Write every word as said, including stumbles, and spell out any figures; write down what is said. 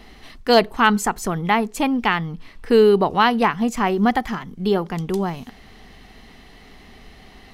เกิดความสับสนได้เช่นกันคือบอกว่าอยากให้ใช้มาตรฐานเดียวกันด้วย